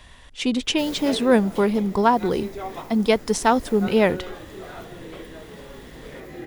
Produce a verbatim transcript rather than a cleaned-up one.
She'd change his room for him gladly, and get the south room aired.